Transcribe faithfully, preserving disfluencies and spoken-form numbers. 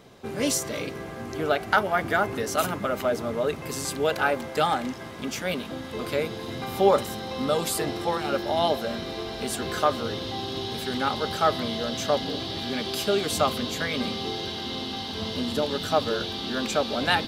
Race day, you're like, oh, I got this. I don't have butterflies in my belly because this is what I've done in training, okay? Fourth, most important out of all of them is recovery. If you're not recovering, you're in trouble. If you're going to kill yourself in training and you don't recover, you're in trouble. And that